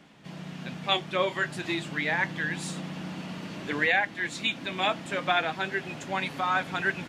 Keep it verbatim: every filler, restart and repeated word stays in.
and pumped over to these reactors. The reactors heat them up to about one hundred twenty-five, one hundred